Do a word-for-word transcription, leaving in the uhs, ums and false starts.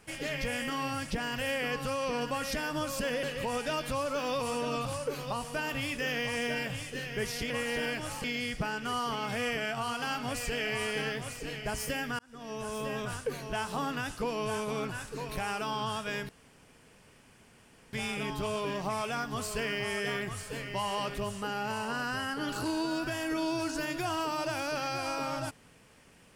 که نوکر تو باشم و سه خدا تو رو آفریده بشی پناه عالم و سه دست منو رها نکن خراب بی تو حالم و سه با تو من خوب روزگارم